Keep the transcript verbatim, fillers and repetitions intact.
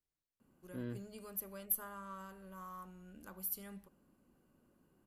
pure, Mm. quindi di conseguenza la, la questione è un po'...